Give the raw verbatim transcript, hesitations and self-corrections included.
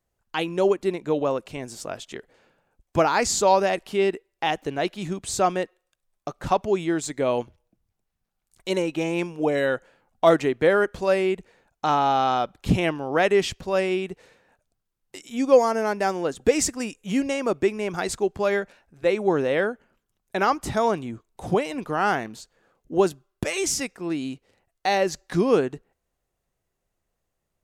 I know it didn't go well at Kansas last year, but I saw that kid at the Nike Hoop Summit a couple years ago in a game where R J Barrett played, uh, Cam Reddish played. You go on and on down the list. Basically, you name a big-name high school player, they were there. And I'm telling you, Quentin Grimes was basically as good